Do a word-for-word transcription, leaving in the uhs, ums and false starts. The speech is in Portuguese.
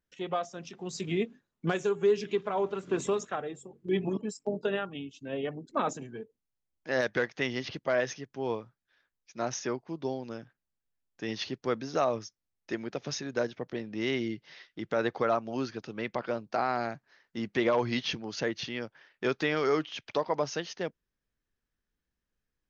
fiquei bastante de conseguir, mas eu vejo que para outras pessoas, cara, isso flui muito espontaneamente, né? E é muito massa de ver. É, pior que tem gente que parece que, pô, nasceu com o dom, né? Tem gente que, pô, é bizarro. Tem muita facilidade pra aprender e, e para decorar música também, pra cantar e pegar o ritmo certinho. Eu tenho, eu tipo, toco há bastante tempo